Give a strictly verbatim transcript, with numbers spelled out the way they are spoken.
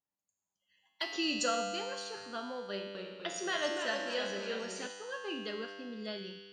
Ad k-yeǧǧ Rebbi a Ccix d amuḍin, asmi ara d-terr tyaziḍt i wassafu, ad ak-d-awiɣ timellalin.